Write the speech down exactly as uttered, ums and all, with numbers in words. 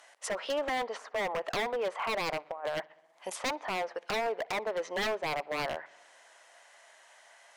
So he learned to swim with only his head out of water, and sometimes with only the end of his nose out of water.